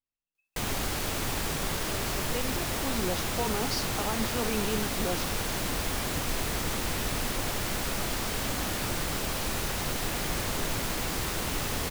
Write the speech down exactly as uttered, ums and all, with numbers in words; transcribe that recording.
Hem de collir les pomes abans no vinguin les...